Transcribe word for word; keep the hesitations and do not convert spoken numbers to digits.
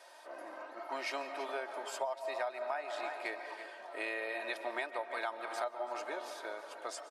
O conjunto de, que o pessoal esteja ali mais e que eh, neste momento, ou depois amanhã passado, vamos ver se, se